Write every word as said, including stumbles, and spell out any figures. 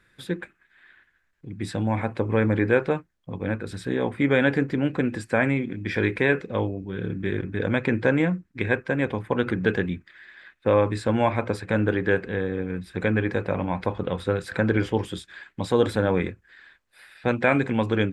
نفسك، اللي بيسموها حتى برايمري داتا او بيانات اساسيه. وفي بيانات انت ممكن تستعيني بشركات او ب- ب- باماكن تانية، جهات تانية توفر لك الداتا دي، فبيسموها حتى سكندري داتا، سكندري داتا على ما اعتقد، او سكندري ريسورسز، مصادر ثانويه. فانت عندك المصدرين